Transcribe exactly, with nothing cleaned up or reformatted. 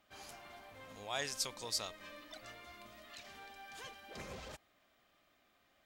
Why is it so close up?